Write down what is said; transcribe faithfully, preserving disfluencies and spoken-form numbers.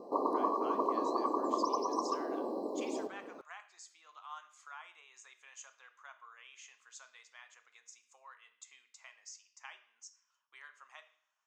Podcast Network, Steven Zerna. Chiefs are back on the practice field on Friday as they finish up their preparation for Sunday's matchup against the four and two Tennessee Titans. We heard from head